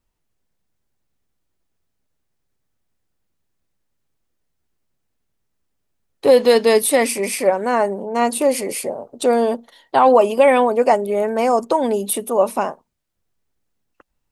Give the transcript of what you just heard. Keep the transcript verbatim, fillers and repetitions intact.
对对对，确实是，那那确实是，就是要我一个人，我就感觉没有动力去做饭。